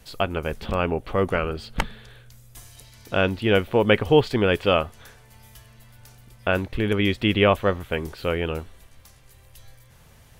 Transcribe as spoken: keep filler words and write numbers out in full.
I don't know, their time, or programmers. And, you know, thought make a horse simulator. And clearly we use D D R for everything, so, you know.